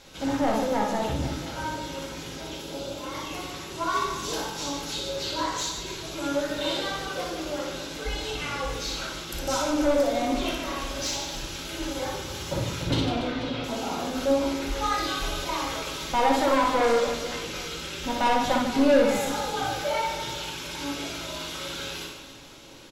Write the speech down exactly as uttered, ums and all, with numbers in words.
跟他老师聊在里面。老师的人。Para siyang ako, na para siyang fuse.